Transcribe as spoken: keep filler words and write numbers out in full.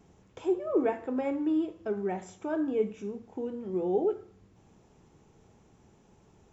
can you recommend me a restaurant near Joo Koon Road